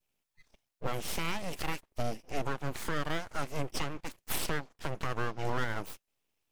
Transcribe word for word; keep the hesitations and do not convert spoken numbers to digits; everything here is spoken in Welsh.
Mae lle i gredu ei fod yn chwarae ag injan becso yn gyrru ei ladd.